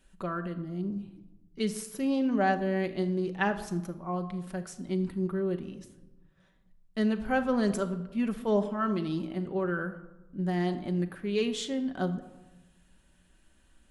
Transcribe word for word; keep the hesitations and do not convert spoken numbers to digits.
gardening is seen rather in the absence of all defects and incongruities, in the prevalence of a beautiful harmony and order than in the creation of